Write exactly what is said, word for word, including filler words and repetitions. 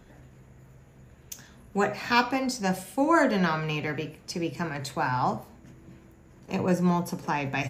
What happened to the four denominator be to become a twelve? It was multiplied by